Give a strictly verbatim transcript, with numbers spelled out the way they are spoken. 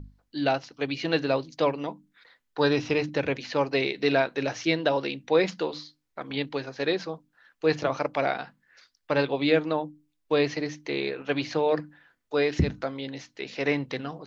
las revisiones del auditor, ¿no? Puedes ser este revisor de, de la, de la hacienda o de impuestos, también puedes hacer eso. Puedes trabajar para, para el gobierno, puedes ser este revisor, puedes ser también este gerente, ¿no?